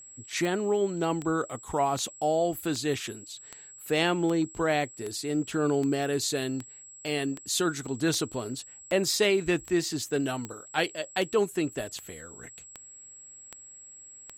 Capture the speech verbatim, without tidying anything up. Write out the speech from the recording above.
general number across all physicians, family practice, internal medicine, and surgical disciplines, and say that this is the number. I, I, I don't think that's fair, Rick.